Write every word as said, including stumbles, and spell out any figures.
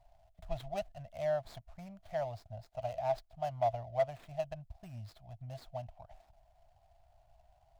It was with an air of supreme carelessness that I asked my mother whether she had been pleased with Miss Wentworth.